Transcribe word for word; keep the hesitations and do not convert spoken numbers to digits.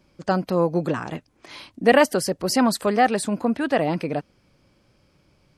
soltanto googlare. Del resto, se possiamo sfogliarle su un computer è anche gratis.